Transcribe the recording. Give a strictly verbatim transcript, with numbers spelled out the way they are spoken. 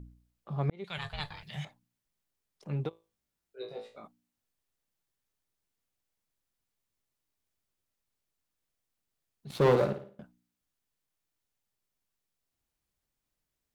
アメリカなかなかね。どうですか？そうだね。